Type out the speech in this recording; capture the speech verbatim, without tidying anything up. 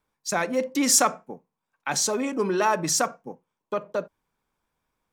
sa ƴetti sappo a sawi ɗum laabi sappo totta